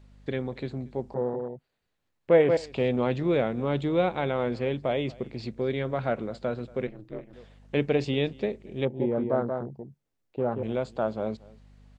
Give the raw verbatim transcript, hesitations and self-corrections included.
Extremo que es un poco, pues, que no ayuda, no ayuda al avance del país, porque sí podrían bajar las tasas, por ejemplo. El presidente le pide al banco que bajen las tasas